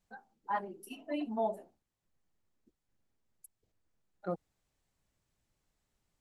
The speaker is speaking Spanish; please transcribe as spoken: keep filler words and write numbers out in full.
Arequipa y Moda.